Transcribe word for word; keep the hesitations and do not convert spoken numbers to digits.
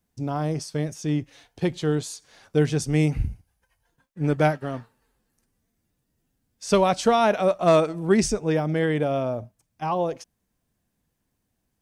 nice, fancy pictures. There's just me in the background. So I tried, uh, uh, recently I married uh, Alex.